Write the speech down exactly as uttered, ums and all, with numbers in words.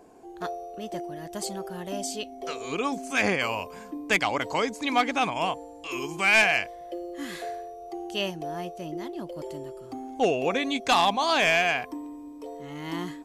あ、見てこれ私の彼氏。うるせえよ。てか俺こいつに負けたの？うぜえ。ゲーム相手に何怒ってんだか。俺に構え。えー